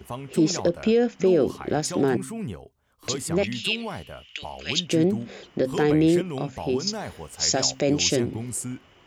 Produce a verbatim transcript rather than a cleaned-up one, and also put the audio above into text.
His appeal failed last month. Next, to question the timing of his suspension.